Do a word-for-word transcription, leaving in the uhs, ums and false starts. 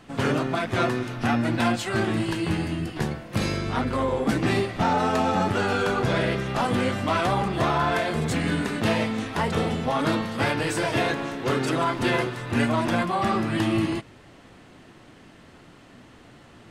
Fill up my cup, happen naturally. I'm going the other way. I'll live my own life today. I don't want to plan days ahead. Work till I'm dead, live on memory.